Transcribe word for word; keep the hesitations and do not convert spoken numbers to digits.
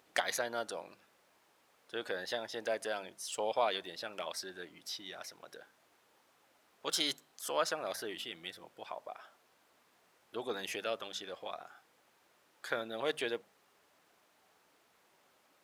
改善那种，就是可能像现在这样说话有点像老师的语气啊什么的。我其实说话像老师的语气也没什么不好吧，如果能学到东西的话，可能会觉得